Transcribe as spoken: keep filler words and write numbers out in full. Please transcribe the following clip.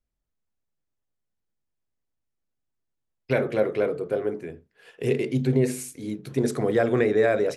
Claro, claro, claro, totalmente. Eh, eh, ¿y tú tienes, y tú tienes como ya alguna idea de